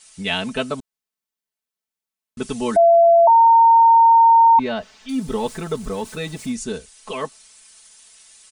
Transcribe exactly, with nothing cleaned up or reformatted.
ഞാൻ കണ്ടെത്തുമ്പോൾ ഈ ബ്രോക്കറുടെ ബ്രോക്കറേജ് ഫീസ്